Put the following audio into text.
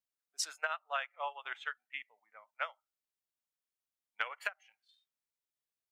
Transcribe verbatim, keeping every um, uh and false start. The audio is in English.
This is not like, oh, well, there's certain people we don't know. No exceptions.